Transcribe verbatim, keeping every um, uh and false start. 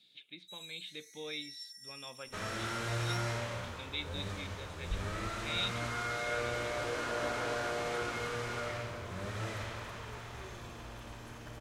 principalmente depois de uma nova administração. Então, desde dois mil e dezessete